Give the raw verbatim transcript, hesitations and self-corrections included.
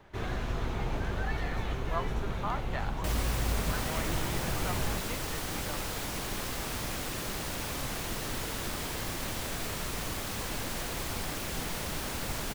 Welcome to the podcast. We're going to be doing some predictions. We don't.